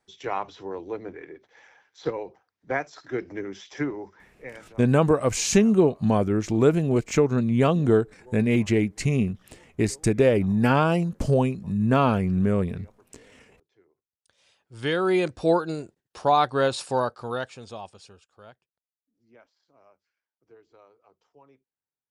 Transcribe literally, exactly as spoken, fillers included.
jobs were eliminated. So that's good news too. And, uh, the number of single mothers living with children younger than age eighteen is today nine point nine million. Very important progress for our corrections officers, correct? Yes. Uh, there's a, a twenty